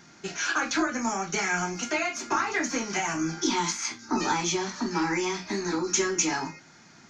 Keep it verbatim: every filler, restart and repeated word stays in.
I tore them all down because they had spiders in them. Yes, Elijah, Amaria, and little Jojo.